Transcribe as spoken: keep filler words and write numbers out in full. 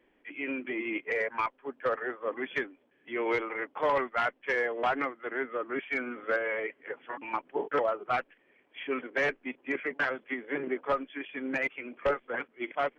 in the uh, Maputo resolutions. You will recall that uh, one of the resolutions uh, from Maputo was that should there be difficulties in the constitution-making process, the first